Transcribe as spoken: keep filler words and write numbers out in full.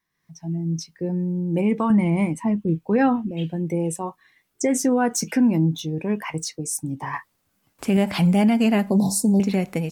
저는 지금 멜번에 살고 있고요. 멜번대에서 재즈와 즉흥 연주를 가르치고 있습니다. 제가 간단하게라고 말씀을 드렸더니